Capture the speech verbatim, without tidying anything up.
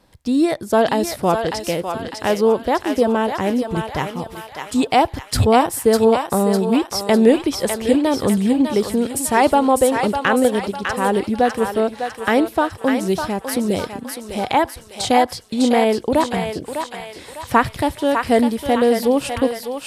Die soll als Vorbild gelten. Also werfen wir mal einen Blick darauf. Die App trois zéro un huit ermöglicht es Kindern und Jugendlichen, Cybermobbing und andere digitale Übergriffe einfach und sicher zu melden. Per App, Chat, E-Mail oder Anruf. Fachkräfte können die Fälle so strukturieren,